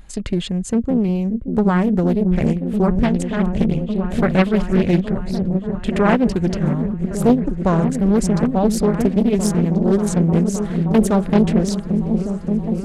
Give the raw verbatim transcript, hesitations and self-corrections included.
Constitution simply mean the liability to pay four pence halfpenny for every three acres, to drive into the town, sleep with bugs, and listen to all sorts of idiocy and loathsomeness and self-interest.